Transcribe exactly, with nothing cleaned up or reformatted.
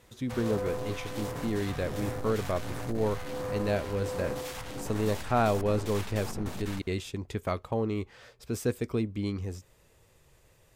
do bring up an interesting theory that we've heard about before, and that was that Selina Kyle was going to have some affiliation to Falcone, specifically being his